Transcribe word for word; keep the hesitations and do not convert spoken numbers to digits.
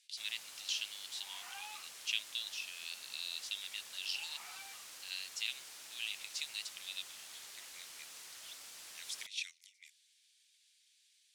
посмотреть на толщину самого провода. Чем толще э, сама медная жила, э, тем более эффективно эти провода будут. Я встречал не